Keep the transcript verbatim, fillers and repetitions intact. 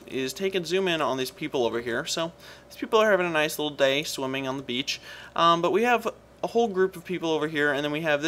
is take a zoom in on these people over here. So these people are having a nice little day swimming on the beach, um, but we have a whole group of people over here, and then we have